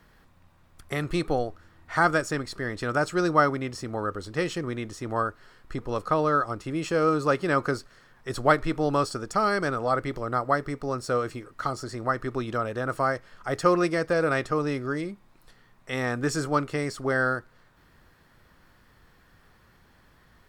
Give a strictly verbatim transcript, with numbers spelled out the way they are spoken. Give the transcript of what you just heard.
and people have that same experience. You know, that's really why we need to see more representation. We need to see more people of color on T V shows, like, you know, because it's white people most of the time, and a lot of people are not white people. And so if you're constantly seeing white people, you don't identify. I totally get that, and I totally agree. And this is one case where